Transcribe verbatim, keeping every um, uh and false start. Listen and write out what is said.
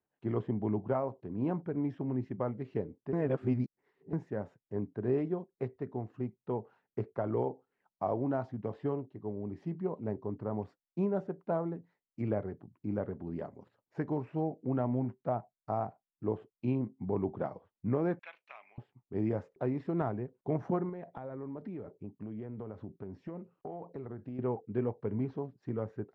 que los involucrados tenían permiso municipal vigente, era evidencias. Entre ellos, este conflicto escaló a una situación que como municipio la encontramos inaceptable y la, repu- y la repudiamos. Se cursó una multa a los involucrados. No descartamos medidas adicionales conforme a la normativa, incluyendo la suspensión o el retiro de los permisos si lo